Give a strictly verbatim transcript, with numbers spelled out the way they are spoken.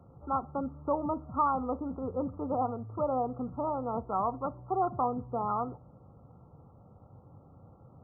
not spend so much time looking through Instagram and Twitter and comparing ourselves. Let's put our phones down